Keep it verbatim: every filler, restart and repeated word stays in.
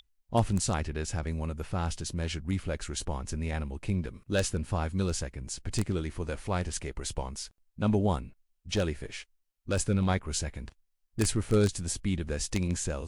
often cited as having one of the fastest measured reflex response in the animal kingdom, less than five milliseconds, particularly for their flight escape response. Number one. Jellyfish. Less than a microsecond. This refers to the speed of their stinging cells